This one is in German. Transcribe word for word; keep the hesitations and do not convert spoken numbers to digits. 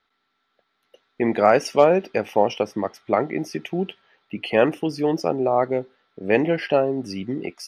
Im Greifswald erforscht das Max-Planck-Institut die Kernfusionsanlage Wendelstein sieben X.